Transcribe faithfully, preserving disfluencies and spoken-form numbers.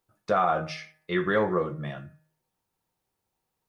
Dodge, a railroad man.